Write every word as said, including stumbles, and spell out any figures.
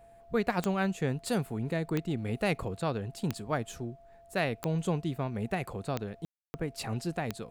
为大众安全，政府应该规定没戴口罩的人禁止外出，在公众地方没戴口罩的人应该被强制带走。